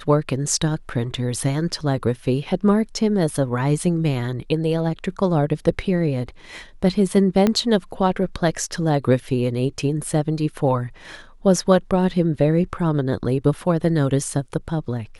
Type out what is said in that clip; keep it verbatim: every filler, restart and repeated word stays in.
work in stock printers and telegraphy had marked him as a rising man in the electrical art of the period, but his invention of quadruplex telegraphy in eighteen seventy-four was what brought him very prominently before the notice of the public.